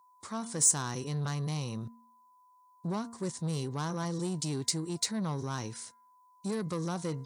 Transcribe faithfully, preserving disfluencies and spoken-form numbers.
Prophesy in my name. Walk with me while I lead you to eternal life. Your beloved